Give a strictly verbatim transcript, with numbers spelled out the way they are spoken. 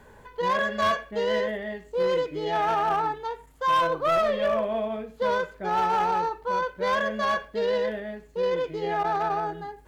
Тернати сидя над Савгою, сьоска попернати сидя над